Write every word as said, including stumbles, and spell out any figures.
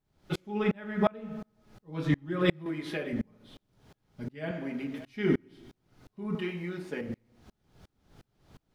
just fooling everybody? Or was he really who he said he was? Again, we need to choose. Who do you think